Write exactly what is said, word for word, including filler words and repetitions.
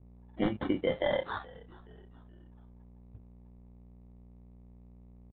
into the